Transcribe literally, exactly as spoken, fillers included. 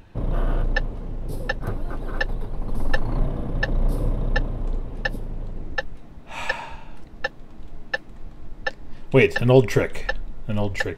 Wait, an old trick. An old trick.